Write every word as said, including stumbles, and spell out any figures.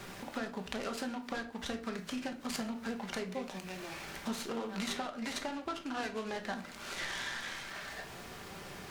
Prekuptaj, ose nuk prekuptaj politikën, ose nuk prekuptaj botën. Ose diçka diçka nuk është nga rregull me ta.